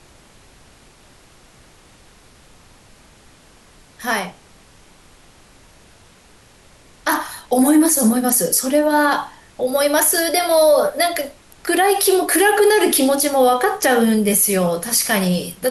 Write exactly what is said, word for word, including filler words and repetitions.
はい。あ、思います、思います。それは、思います。でも、なんか、暗い気も、暗くなる気持ちも分かっちゃうんですよ。確かに。